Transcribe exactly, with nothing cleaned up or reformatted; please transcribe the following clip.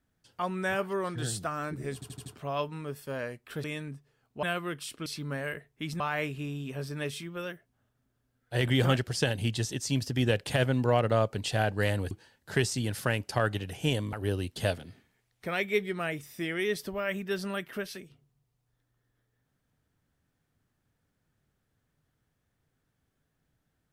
I'll never understand his problem with uh, Christine. Never explain her. He's why he has an issue with her. I agree one hundred percent. He just, it seems to be that Kevin brought it up and Chad ran with Chrissy and Frank targeted him, not really Kevin. Can I give you my theory as to why he doesn't like Chrissy?